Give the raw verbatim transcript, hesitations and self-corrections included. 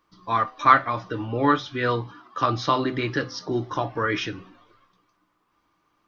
are part of the Mooresville Consolidated School Corporation.